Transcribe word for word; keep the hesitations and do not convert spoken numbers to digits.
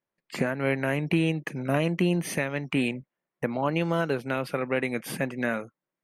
January nineteenth, nineteen seventeen, the monument is now celebrating its centennial.